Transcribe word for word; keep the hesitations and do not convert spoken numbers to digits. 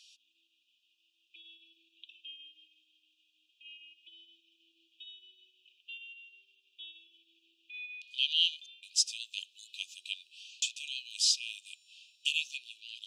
still get work ethic, and she did always say that anything you want